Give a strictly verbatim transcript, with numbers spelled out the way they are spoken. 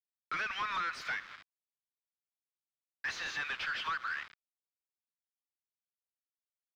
And then one last thing. This is in the church library.